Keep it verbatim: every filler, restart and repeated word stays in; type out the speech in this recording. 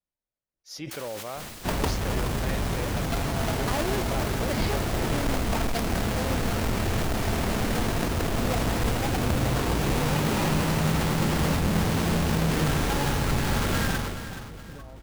Si trova posteriormente